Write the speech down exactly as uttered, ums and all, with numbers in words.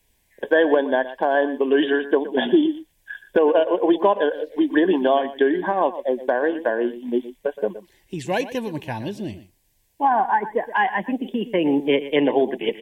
if they win next time, the losers don't leave. So uh, we've got, a, we really now do have a very, very unique system. He's right, David McCann, isn't he? Well, I, I think the key thing in the whole debate